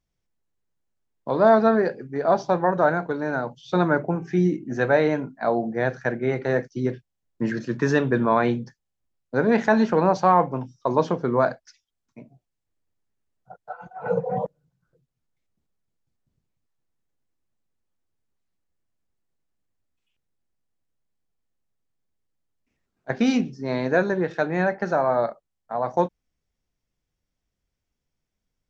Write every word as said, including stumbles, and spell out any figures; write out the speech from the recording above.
والله ده بي- بيأثر برضه علينا كلنا، خصوصا لما يكون في زباين أو جهات خارجية كده كتير مش بتلتزم بالمواعيد. وده بيخلي شغلنا صعب بنخلصه في الوقت. أكيد يعني ده اللي بيخليني أركز على على خطة